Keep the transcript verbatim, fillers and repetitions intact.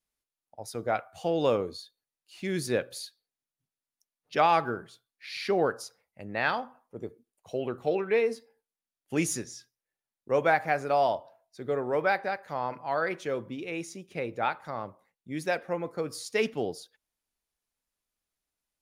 Also got polos, Q-zips, joggers, shorts, and now for the colder, colder days, fleeces. Rhoback has it all. So go to rhoback dot com, R H O B A C K dot com. Use that promo code STAPLES.